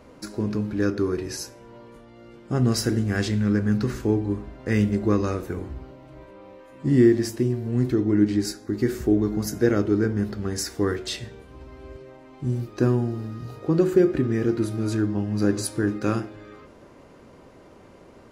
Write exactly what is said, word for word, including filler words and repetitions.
contam pilhadores. A nossa linhagem no elemento fogo é inigualável. E eles têm muito orgulho disso, porque fogo é considerado o elemento mais forte. Então, quando eu fui a primeira dos meus irmãos a despertar,